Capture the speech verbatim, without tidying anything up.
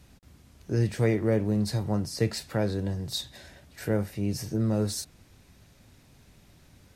The Detroit Red Wings have won six President's Trophies, the most